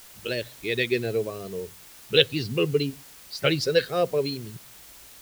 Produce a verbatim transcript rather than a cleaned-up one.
Blech je degenerováno, blechy zblblí, stali se nechápavými.